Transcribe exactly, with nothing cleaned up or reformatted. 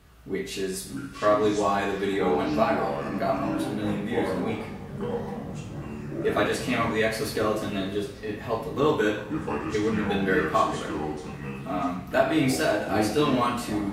which is probably why the video went viral and got almost a million views in a week. If I just came up with the exoskeleton and just it helped a little bit, it wouldn't have been very popular. Um, that being said, I still want to